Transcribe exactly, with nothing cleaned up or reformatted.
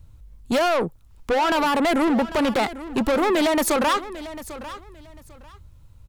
யோ, போன வாரமே room book பண்ணிட்டேன். இப்போ ரூம் இல்லன்னு சொல்றா?